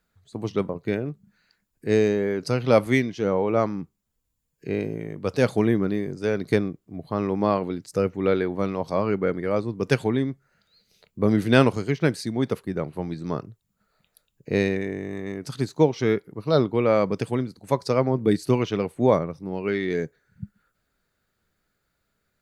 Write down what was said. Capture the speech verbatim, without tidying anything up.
בסופו של דבר, כן. צריך להבין שהעולם, בתי החולים, אני, זה אני כן מוכן לומר ולהצטרף אולי ליובל נוח הררי באמירה הזאת, בתי חולים במבנה הנוכחי שלהם סיימו את תפקידם כבר מזמן. צריך לזכור שבכלל כל הבתי חולים זו תקופה קצרה מאוד בהיסטוריה של הרפואה, אנחנו הרי